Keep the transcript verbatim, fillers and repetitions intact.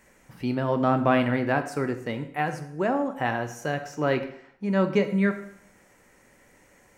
female, non-binary, that sort of thing, as well as sex like, you know, getting your